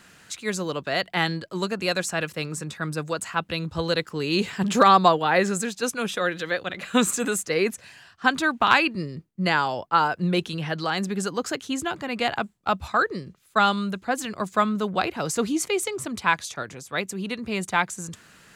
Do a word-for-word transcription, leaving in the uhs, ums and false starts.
gears a little bit and look at the other side of things in terms of what's happening politically, drama-wise, because there's just no shortage of it when it comes to the States. Hunter Biden now uh, making headlines because it looks like he's not going to get a, a pardon from the president or from the White House. So he's facing some tax charges, right? So he didn't pay his taxes in